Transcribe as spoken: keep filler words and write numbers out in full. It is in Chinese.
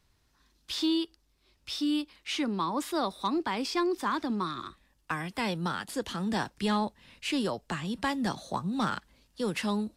匹，匹是毛色黄白相杂的马，而带马字旁的标是有白斑的黄马，又称